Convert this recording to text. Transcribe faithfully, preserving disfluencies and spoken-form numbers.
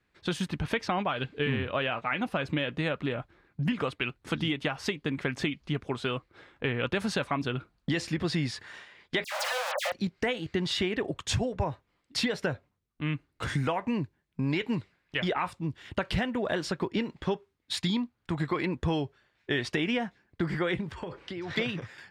Så jeg synes, det er perfekt samarbejde, mm. øh, og jeg regner faktisk med, at det her bliver vildt godt spil, fordi at jeg har set den kvalitet, de har produceret, øh, og derfor ser jeg frem til det. Yes, lige præcis. Jeg... I dag, den sjette oktober, tirsdag, mm. klokken nitten ja. i aften, der kan du altså gå ind på Steam, du kan gå ind på øh, Stadia, du kan gå ind på G O G,